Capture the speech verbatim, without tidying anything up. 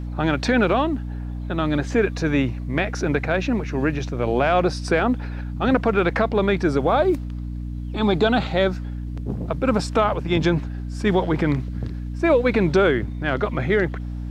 I'm going to turn it on and I'm going to set it to the max indication, which will register the loudest sound. I'm going to put it a couple of meters away, and we're going to have a bit of a start with the engine, see what we can see what we can do. Now I've got my hearing